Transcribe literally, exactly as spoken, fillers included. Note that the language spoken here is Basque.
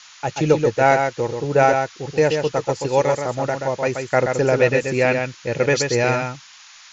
Atxiloketak, torturak, urte askotako zigorra Zamorako apaiz kartzela berezian, erbestea...